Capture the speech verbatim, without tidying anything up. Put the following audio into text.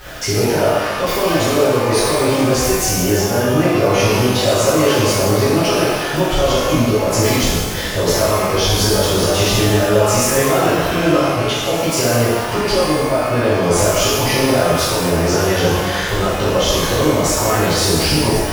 Synuta, otworzyć drogę do wojskowych inwestycji niezbędnych dla osiągnięcia zamierzeń Stanów Zjednoczonych w obszarze Indo-Pacyficznym. Ta ustawa ma też wzywać do zacieśnienia relacji z Tajwanem, który ma być oficjalnie kluczowym partnerem U S A przy osiąganiu wspomnianych zamierzeń. Ponadto Waszyngton ma skłaniać sojuszników